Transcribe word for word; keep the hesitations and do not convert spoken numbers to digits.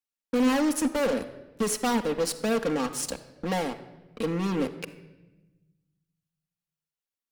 When I was a boy, his father was Burgomaster, mayor, in Munich.